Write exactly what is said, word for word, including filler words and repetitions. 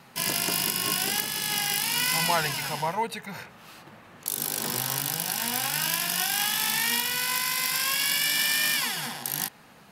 На маленьких оборотиках.